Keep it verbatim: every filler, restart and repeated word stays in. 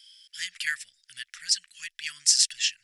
I am careful, and at present quite beyond suspicion.